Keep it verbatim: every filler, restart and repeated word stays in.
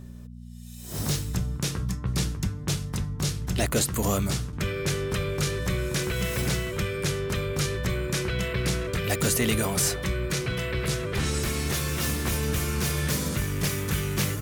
Lacoste pour homme. Lacoste élégance.